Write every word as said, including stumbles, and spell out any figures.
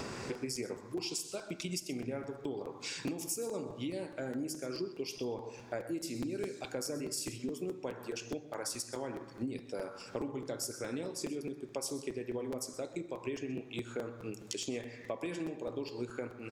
резервов, больше ста пятидесяти миллиардов долларов. Но в целом я не скажу то, что эти меры оказали серьезную поддержку российской валюты. Нет, рубль как сохранял серьезные предпосылки для девальвации, так и по-прежнему их, точнее, по-прежнему продолжил их